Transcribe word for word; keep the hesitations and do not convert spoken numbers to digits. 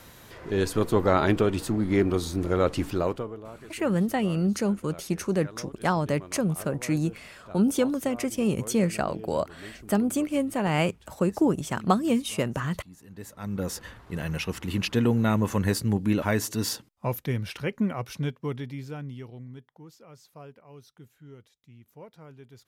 Es wird sogar eindeutig zugegeben, dass es ein relativ lauter Belag ist. 是文在寅政府提出的主要的政策之一。我们节目在之前也介绍过，咱们今天再来回顾一下盲眼选拔。In einer schriftlichen Stellungnahme von Hessen Mobil heißt es: Auf dem Streckenabschnitt wurde die Sanierung mit Gussasphalt ausgeführt. Die Vorteile des